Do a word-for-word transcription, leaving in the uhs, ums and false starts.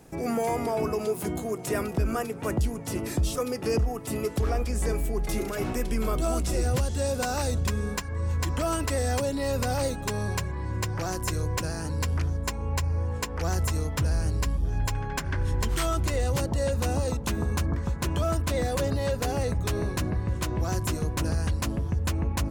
Umaoma ulo muvikuti, I'm the money per duty. Show me the route, nikulangize mfuti. My baby my Gucci. Don't care whatever I do, you don't care whenever I go. What's your plan? What's your plan? You don't care whatever I do, you don't care whenever I go. What's your plan?